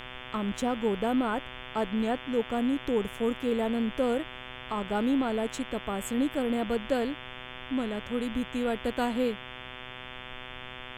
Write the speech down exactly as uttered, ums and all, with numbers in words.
आमच्या गोदामात अज्ञात लोकांनी तोडफोड केल्यानंतर आगामी मालाची तपासणी करण्याबद्दल मला थोडी भीती वाटत आहे.